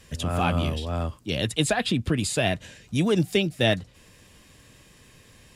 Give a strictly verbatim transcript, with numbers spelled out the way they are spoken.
It took wow, five years. Wow. Yeah, it's, it's actually pretty sad. You wouldn't think that